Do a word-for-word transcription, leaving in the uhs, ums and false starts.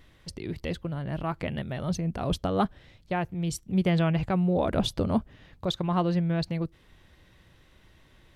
yhteiskunnallinen rakenne meillä on siinä taustalla ja että mis, miten se on ehkä muodostunut, koska mä halusin myös niinku